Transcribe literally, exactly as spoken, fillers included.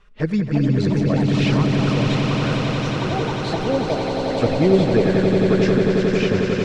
Heavy beams of light shot across the ground. But here and there were trails of ships.